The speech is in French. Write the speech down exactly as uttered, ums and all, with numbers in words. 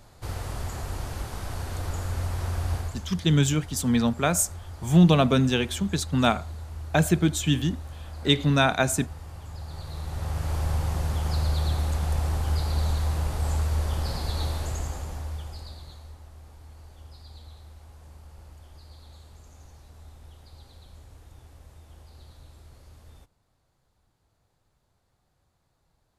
Si toutes les mesures qui sont mises en place vont dans la bonne direction, puisqu'on a assez peu de suivi et qu'on a assez